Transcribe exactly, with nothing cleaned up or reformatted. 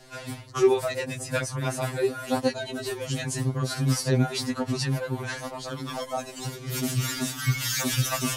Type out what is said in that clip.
Próbował edycji tak swój masakry, dlatego nie będziemy już więcej po prostu nic tutaj mówić, tylko pójdziemy na górę.